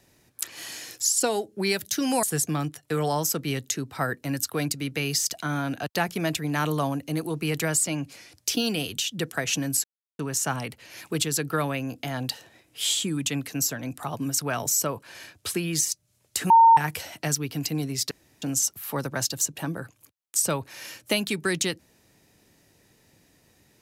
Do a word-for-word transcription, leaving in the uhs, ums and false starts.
So we have two more this month. It will also be a two-part, and it's going to be based on a documentary, Not Alone, and it will be addressing teenage depression and suicide, which is a growing and huge and concerning problem as well. So please tune back as we continue these discussions for the rest of September. So thank you, Bridget.